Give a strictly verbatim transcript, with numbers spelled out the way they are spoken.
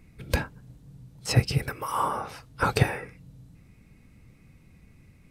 taking them off. Okay.